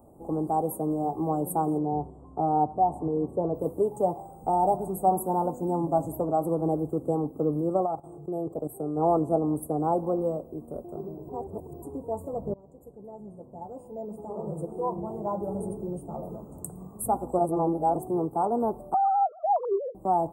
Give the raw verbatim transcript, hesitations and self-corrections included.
komentarisanje moje sanjene pesme i cijele te priče. Rekla sam stvarno sve najlepše njemu baš iz tog razloga da ne bi tu temu produbljivala. Ne interesuje me on, želim mu sve najbolje i to je to. Kako si ti postala pevačica kad ne znaš da pevaš i nemaš talena za to, bolje radi ono za što imaš talena? Svakako ja znam da imam talenat. Pa eto.